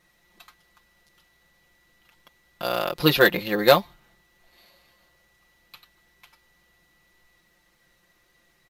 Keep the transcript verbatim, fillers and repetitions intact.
Uh, police radio, here we go.